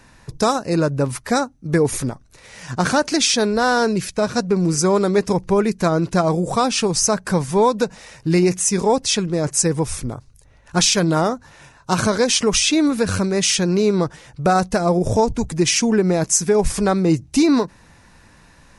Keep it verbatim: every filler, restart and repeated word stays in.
אותה, אלא דווקא באופנה. אחת לשנה נפתחת במוזיאון המטרופוליטן תערוכה שעושה כבוד ליצירות של מעצב אופנה. השנה, אחרי שלושים וחמש שנים בה תערוכות הוקדשו למעצבי אופנה מתים,